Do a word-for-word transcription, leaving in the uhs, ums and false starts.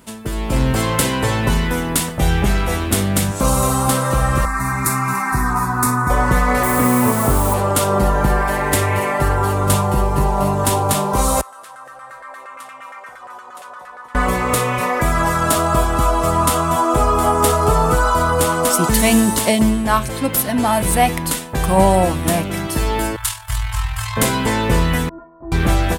Sie trinkt in Nachtclubs immer Sekt, korrekt.